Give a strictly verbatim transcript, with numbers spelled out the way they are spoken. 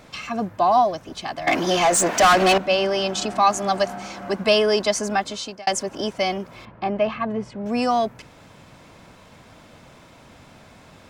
have a ball with each other. And he has a dog named Bailey, and she falls in love with, with Bailey just as much as she does with Ethan. And they have this real